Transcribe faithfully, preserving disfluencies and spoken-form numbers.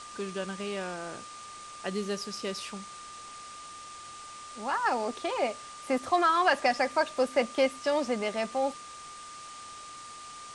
que je donnerai euh, à des associations. Waouh, ok. C'est trop marrant parce qu'à chaque fois que je pose cette question, j'ai des réponses